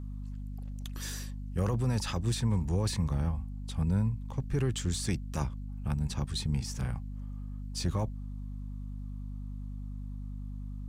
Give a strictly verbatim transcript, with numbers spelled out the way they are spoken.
여러분의 자부심은 무엇인가요? 저는 커피를 줄 수 있다 라는 자부심이 있어요. 직업,